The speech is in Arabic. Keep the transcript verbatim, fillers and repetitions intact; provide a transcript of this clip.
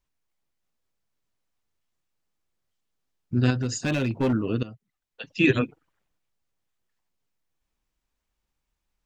ده ده السالري كله ايه ده؟ ده كتير أوي.